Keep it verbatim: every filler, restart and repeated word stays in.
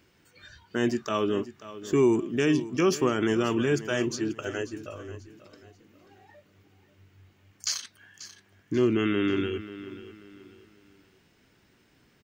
ninety thousand. So let's just for an example, let's times this by ninety thousand. No, no, no, no, no.